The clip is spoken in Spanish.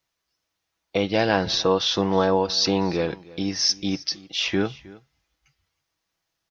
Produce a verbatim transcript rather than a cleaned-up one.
Ella lanzó su nuevo single "Is It True?